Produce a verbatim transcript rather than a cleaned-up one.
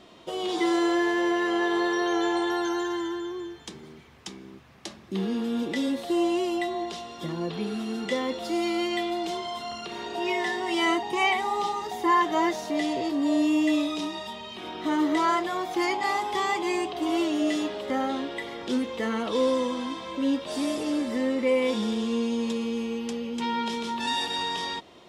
いい日旅立ち夕焼けを探しに母の背中で聞いた歌を道連れに